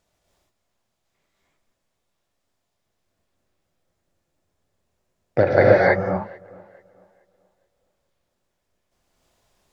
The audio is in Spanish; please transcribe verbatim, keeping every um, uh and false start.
Perfecto.